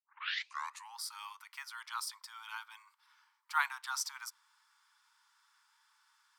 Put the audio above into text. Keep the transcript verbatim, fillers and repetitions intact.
gradual, so the kids are adjusting to it. I've been trying to adjust to it as